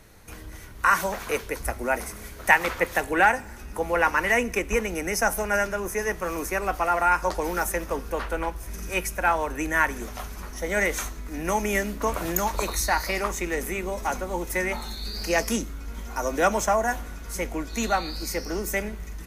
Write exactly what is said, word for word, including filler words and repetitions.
Ajos espectaculares, tan espectacular como la manera en que tienen en esa zona de Andalucía de pronunciar la palabra ajo con un acento autóctono extraordinario. Señores, no miento, no exagero si les digo a todos ustedes que aquí, a donde vamos ahora, se cultivan y se producen